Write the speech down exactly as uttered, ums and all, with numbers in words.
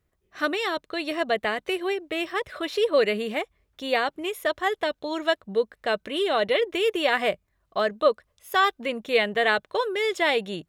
हमें आपको यह बताते हुए बेहद खुशी हो रही है कि आपने सफलतापूर्वक बुक का प्री ऑर्डर दे दिया है और बुक सात दिन के अंदर आपको मिल जाएगी।